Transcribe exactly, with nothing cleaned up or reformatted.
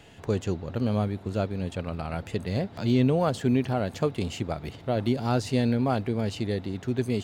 ဖွဲ့ချုပ်ပေါ့နော်မြန်မာပြည်ကိုစားပြုနေကျွန်တော်လာတာဖြစ်တယ်အရင်တော့ဆွေးနွေးထားတာ၆ကြိမ်ရှိပါပြီအဲ့ဒါဒီအာဆီယံတွေမှာတွေ့မှရှိတဲ့ဒီအထူးသဖြင့်